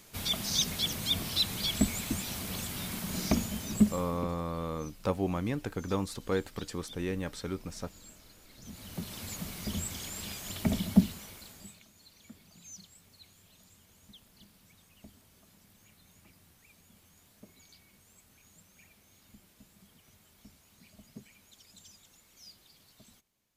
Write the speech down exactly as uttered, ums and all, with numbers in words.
э, того момента, когда он вступает в противостояние абсолютно со...